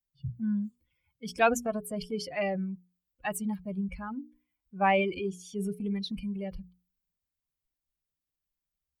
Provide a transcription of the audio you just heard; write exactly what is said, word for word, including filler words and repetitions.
Ich glaube, es war tatsächlich, ähm, als ich nach Berlin kam, weil ich hier so viele Menschen kennengelernt habe,